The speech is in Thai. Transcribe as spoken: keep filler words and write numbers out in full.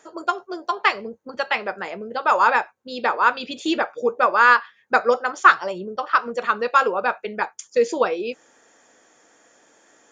มึงต้องมึงต้องแต่งมึงมึงจะแต่งแบบไหนมึงต้องแบบว่าแบบมีแบบว่ามีพิธีแบบพุทธแบบว่าแบบรดน้ำสังอะไรอย่างงี้มึงต้องทำมึงจะทำได้ป่ะหรือว่าแบบเป็นแบบสวยๆ